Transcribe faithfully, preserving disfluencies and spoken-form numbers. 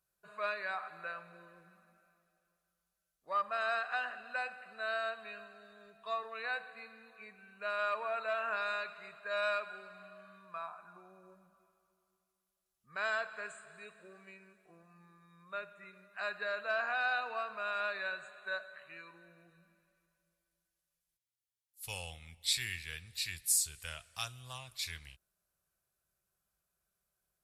فيعلمون وما أهلكنا من قرية إلا ولها كتاب معلوم ما تسبق من أمة أجلها وما يستأخرون 奉至仁至慈的安拉之名。